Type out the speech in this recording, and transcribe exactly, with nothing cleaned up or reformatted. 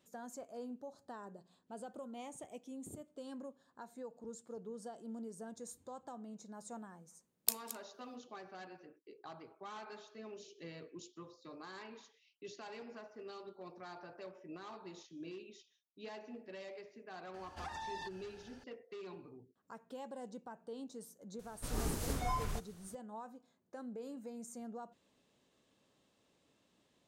substância é importada, mas a promessa é que em setembro a Fiocruz produza imunizantes totalmente nacionais. Nós já estamos com as áreas adequadas, temos eh, os profissionais, estaremos assinando o contrato até o final deste mês e as entregas se darão a partir do mês de setembro. A quebra de patentes de vacinas contra a covid dezenove também vem sendo a